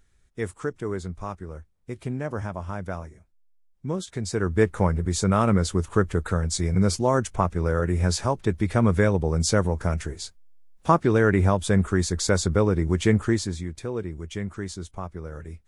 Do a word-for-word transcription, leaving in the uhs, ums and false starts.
If crypto isn't popular, it can never have a high value. Most consider Bitcoin to be synonymous with cryptocurrency, and this large popularity has helped it become available in several countries. Popularity helps increase accessibility, which increases utility, which increases popularity,